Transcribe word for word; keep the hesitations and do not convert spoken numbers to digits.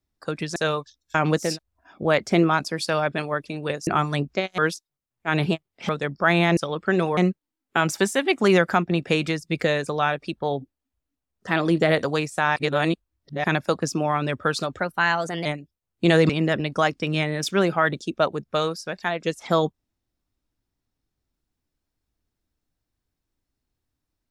coaches. So um, within what ten months or so, I've been working with on LinkedIn, trying to grow their brand, solopreneur, and um, specifically their company pages, because a lot of people kind of leave that at the wayside. You know, they kind of focus more on their personal profiles, and, and you know, they end up neglecting it, and it's really hard to keep up with both. So I kind of just help